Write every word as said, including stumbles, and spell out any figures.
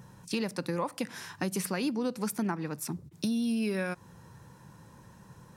теле, в татуировке, эти слои будут восстанавливаться. И